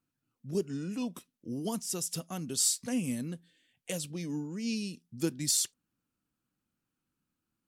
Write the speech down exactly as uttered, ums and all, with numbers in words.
what Luke wants us to understand as we read the description